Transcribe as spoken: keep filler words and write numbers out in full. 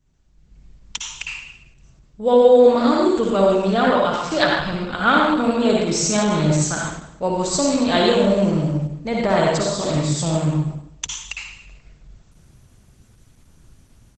Wo Mahamudu Bawumia wo afi apem ahom ne adusia mmensa wo bosom ni aye mu ne da etoso nson.